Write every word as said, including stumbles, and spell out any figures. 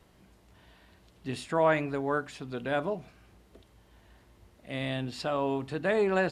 destroying the works of the devil. And so today let's